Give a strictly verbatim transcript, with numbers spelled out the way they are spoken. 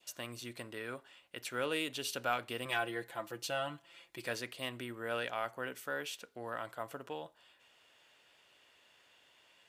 things you can do. It's really just about getting out of your comfort zone, because it can be really awkward at first or uncomfortable.